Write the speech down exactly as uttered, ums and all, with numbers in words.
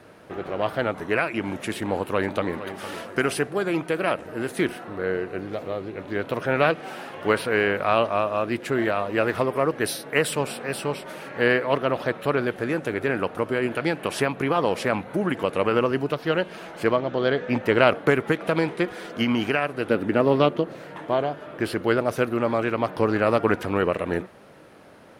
que trabaja en Antequera y en muchísimos otros ayuntamientos. Pero se puede integrar, es decir, eh, el, el director general pues eh, ha, ha dicho y ha, y ha dejado claro que esos, esos eh, órganos gestores de expedientes que tienen los propios ayuntamientos, sean privados o sean públicos a través de las diputaciones, se van a poder integrar perfectamente y migrar determinados datos para que se puedan hacer de una manera más coordinada con esta nueva herramienta.